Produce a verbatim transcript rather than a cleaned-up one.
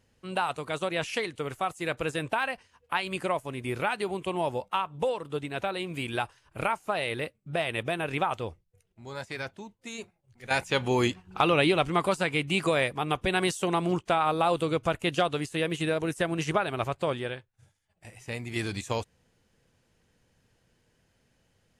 mandato Casori ha scelto per farsi rappresentare ai microfoni di Radio Punto Nuovo a bordo di Natale in Villa Raffaele Bene, ben arrivato. Buonasera a tutti, grazie a voi. Allora io la prima cosa che dico è: mi hanno appena messo una multa all'auto che ho parcheggiato, visto gli amici della polizia municipale, me la fa togliere? Eh, sei in divieto di sosta.